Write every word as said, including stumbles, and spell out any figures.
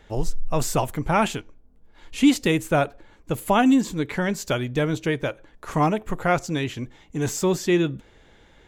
of self-compassion. She states that the findings from the current study demonstrate that chronic procrastination in associated